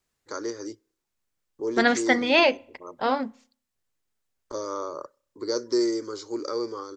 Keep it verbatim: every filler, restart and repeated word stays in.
عليها دي. بقول ما انا لك ايه، مستنياك اه. آه بجد مشغول قوي مع